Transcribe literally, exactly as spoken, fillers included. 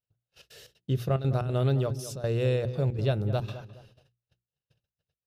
if라는 단어는 역사에 허용되지 않는다.